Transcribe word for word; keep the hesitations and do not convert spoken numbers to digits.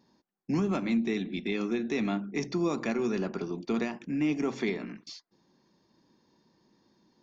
Nuevamente el video del tema estuvo a cargo de la productora Negro Films.